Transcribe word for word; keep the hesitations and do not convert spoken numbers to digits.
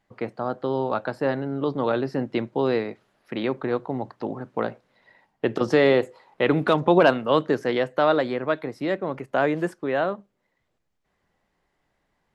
que estaba todo, acá se dan en los nogales en tiempo de frío, creo como octubre por ahí. Entonces era un campo grandote, o sea, ya estaba la hierba crecida, como que estaba bien descuidado.